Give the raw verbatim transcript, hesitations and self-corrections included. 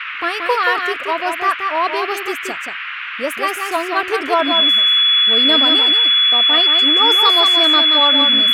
तपाईको आर्थिक अवस्था अव्यवस्थित छ। यसलाई सङ्गठित गर्नुहोस्, होइन भने तपाई ठूलो समस्यामा पर्नुहुनेछ।